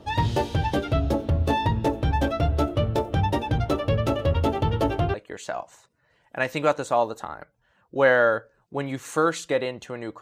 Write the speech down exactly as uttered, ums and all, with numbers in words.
Like yourself. And I think about this all the time, where when you first get into a new